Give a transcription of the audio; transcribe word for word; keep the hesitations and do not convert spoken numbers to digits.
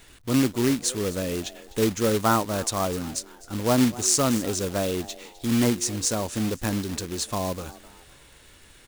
When the Greeks were of age, they drove out their tyrants, and when the son is of age, he makes himself independent of his father.